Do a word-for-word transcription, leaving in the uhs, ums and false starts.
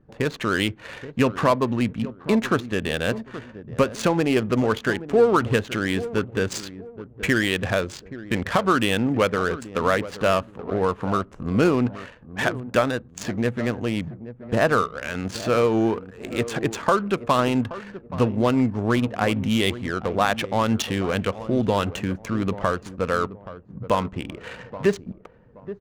history, you'll probably be interested in it. But so many of the more straightforward histories that this period has been covered in, whether it's The Right Stuff or From Earth to the Moon, have done it significantly better. And so it's it's hard to find the one great idea here to latch onto and to hold on to through the parts that are bumpy. This